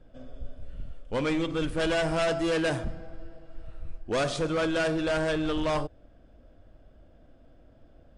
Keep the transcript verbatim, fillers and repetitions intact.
ومن يضلل فلا هادي له، وأشهد أن لا إله إلا الله